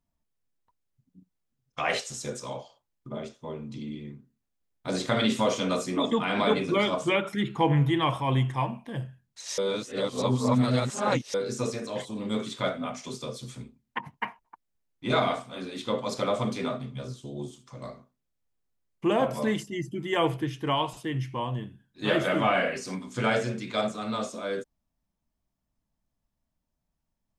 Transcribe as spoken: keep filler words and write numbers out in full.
Reicht es jetzt auch? Vielleicht wollen die. Also ich kann mir nicht vorstellen, dass sie noch Also, einmal also diese plö Kraft. plötzlich kommen die nach Alicante. Äh, ist ja auf einer Zeit. Ist das jetzt auch so eine Möglichkeit, einen Abschluss dazu finden? Ja, also ich glaube, Oskar Lafontaine hat nicht mehr so super lang. Aber Plötzlich siehst du die auf der Straße in Spanien. ja, Weißt wer du? weiß. Und vielleicht sind die ganz anders als